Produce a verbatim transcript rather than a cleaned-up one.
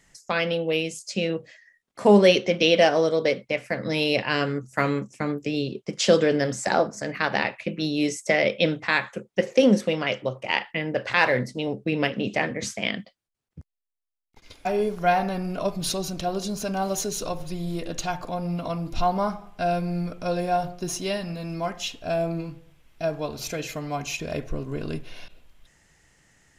finding ways to collate the data a little bit differently um, from, from the, the children themselves, and how that could be used to impact the things we might look at and the patterns we, we might need to understand. I ran an open source intelligence analysis of the attack on, on Palma um, earlier this year in, in March. Um, uh, well, it stretched from March to April, really.